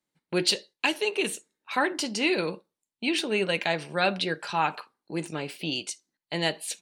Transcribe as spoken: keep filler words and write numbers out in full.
which I think is hard to do. Usually, like, I've rubbed your cock with my feet, and that's